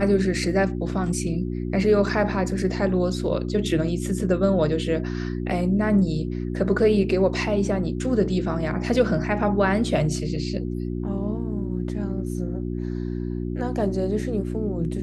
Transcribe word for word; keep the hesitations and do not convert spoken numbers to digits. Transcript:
他就是实在不放心，但是又害怕就是太啰嗦，就只能一次次的问我，就是哎，那你可不可以给我拍一下你住的地方呀？他就很害怕不安全，其实是。哦，这样子，那感觉就是你父母就